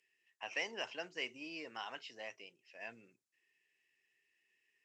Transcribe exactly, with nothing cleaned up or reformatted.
هتلاقي ان الافلام زي دي ما عملش زيها تاني، فاهم؟